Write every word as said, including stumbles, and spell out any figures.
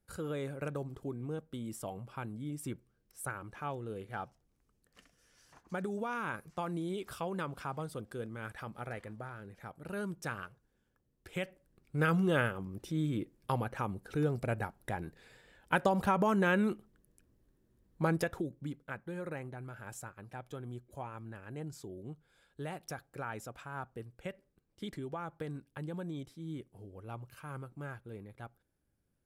เคยระดมทุนเมื่อปีสองพันยี่สิบสามเท่าเลยครับมาดูว่าตอนนี้เขานำคาร์บอนส่วนเกินมาทำอะไรกันบ้างนะครับเริ่มจากเพชรน้ำงามที่เอามาทำเครื่องประดับกันอะตอมคาร์บอนนั้นมันจะถูกบีบอัดด้วยแรงดันมหาศาลครับจนมีความหนาแน่นสูงและจะกลายสภาพเป็นเพชรที่ถือว่าเป็นอัญมณีที่โอ้โหล้ำค่ามากๆเลยนะครับ